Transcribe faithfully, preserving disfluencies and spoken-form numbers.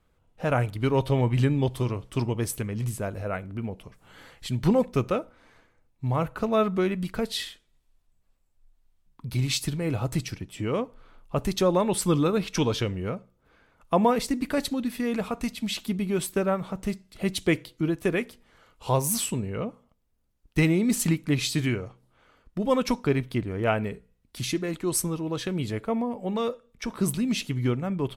Herhangi bir otomobilin motoru. Turbo beslemeli dizel herhangi bir motor. Şimdi bu noktada markalar böyle birkaç geliştirmeyle Hatch üretiyor. Hatch'i alan o sınırlara hiç ulaşamıyor. Ama işte birkaç modifiyeyle Hatch'miş gibi gösteren hatchback üreterek hazzı sunuyor. Deneyimi silikleştiriyor. Bu bana çok garip geliyor. Yani kişi belki o sınıra ulaşamayacak ama ona çok hızlıymış gibi görünen bir